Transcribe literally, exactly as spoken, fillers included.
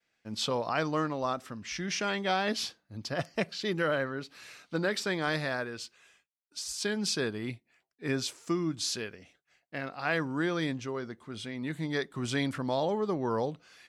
And so I learn a lot from shoe shine guys and taxi drivers. The next thing I had is Sin City is food city. And I really enjoy the cuisine. You can get cuisine from all over the world.